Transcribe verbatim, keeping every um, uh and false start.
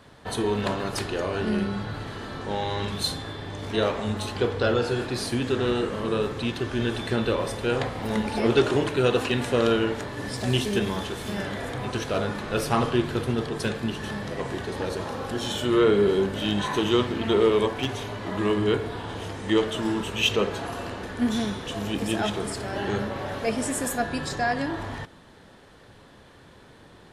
zu neunundneunzig Jahre. Mhm. Und ja, und ich glaube teilweise die Süd oder, oder die Tribüne, die gehört der Austria. Und, okay. Aber der Grund gehört auf jeden Fall nicht den Mannschaften. Ja. Und das Stadion, das Hanapik hat hundert Prozent nicht Rapid, das weiß ich. Das ist äh, die Stadion in Rapid, glaube ich, gehört zu, zu die Stadt. Mhm. Zu die Stadt. Ja. Welches ist das Rapid-Stadion?